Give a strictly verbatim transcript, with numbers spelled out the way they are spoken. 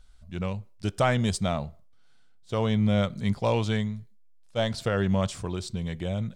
You know, the time is now. So in uh, in closing, thanks very much for listening again.